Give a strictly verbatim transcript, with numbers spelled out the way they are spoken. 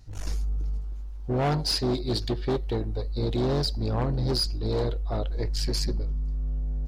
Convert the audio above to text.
Once he is defeated, the areas beyond his lair are accessible.